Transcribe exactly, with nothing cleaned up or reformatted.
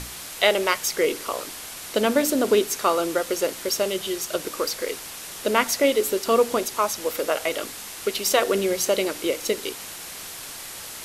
and a max grade column. The numbers in the weights column represent percentages of the course grade. The max grade is the total points possible for that item, which you set when you are setting up the activity.